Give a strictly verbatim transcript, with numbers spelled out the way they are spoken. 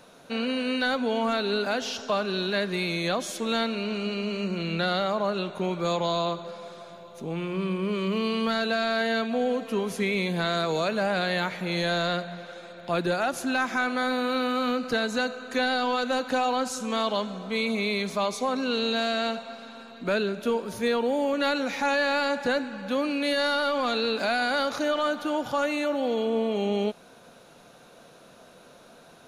جهنم هل أشقى الذي يصلى النار الكبرى ثم لا يموت فيها ولا يحيا قد أفلح من تزكى وذكر اسم ربه فصلى بل تؤثرون الحياة الدنيا والآخرة خير